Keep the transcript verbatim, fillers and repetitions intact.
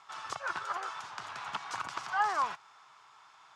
Damn!